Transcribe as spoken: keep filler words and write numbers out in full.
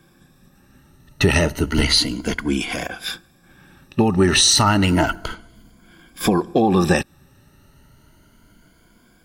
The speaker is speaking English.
to have the blessing that we have. Lord, we're signing up for all of that.